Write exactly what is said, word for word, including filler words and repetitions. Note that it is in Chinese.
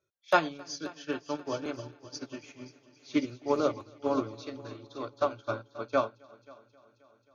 上阴寺是中国内蒙古自治区锡林郭勒盟多伦县的一座藏传佛教。